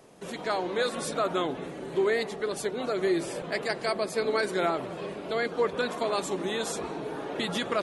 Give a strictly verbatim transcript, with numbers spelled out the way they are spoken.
Ficar o mesmo cidadão doente pela segunda vez é que acaba sendo mais grave. Então é importante falar sobre isso, pedir para